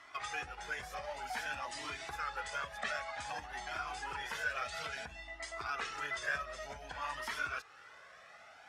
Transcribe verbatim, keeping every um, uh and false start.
I've been the place I always said I would. Time to bounce back, hold it down when they said I couldn't. I done went down the road, mama said I